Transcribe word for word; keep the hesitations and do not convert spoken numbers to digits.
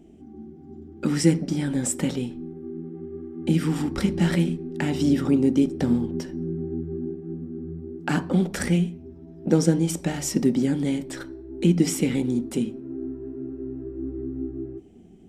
Vous êtes bien installé et vous vous préparez à vivre une détente, à entrer dans un espace de bien-être et de sérénité.